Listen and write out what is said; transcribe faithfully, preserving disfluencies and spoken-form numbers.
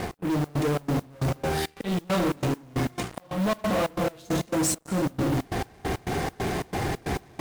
Ey yavrucuğum, Allah'la arkadaşlıktan sakın.